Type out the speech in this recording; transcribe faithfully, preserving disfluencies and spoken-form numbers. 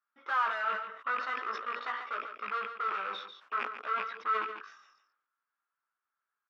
daughter, Mozart was perfected in eight days, in eight weeks.